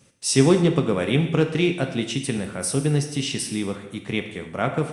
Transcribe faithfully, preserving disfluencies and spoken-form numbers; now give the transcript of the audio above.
Сегодня поговорим про три отличительных особенности счастливых и крепких браков